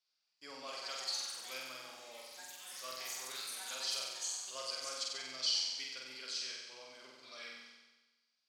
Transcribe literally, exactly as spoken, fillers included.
Imamo mali grafičkih problema, imamo dva, tri povređena igrača. Lazar Matić koji je naš bitan igrač je polomio ruku na